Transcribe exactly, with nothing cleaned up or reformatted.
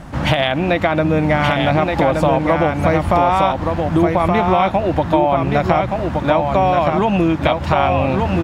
แผนในการดำเนินงานนะครับตรวจสอบระบบไฟฟ้าดูความเรียบร้อยของอุปกรณ์นะครับแล้วก็ร่วมมือกับทาง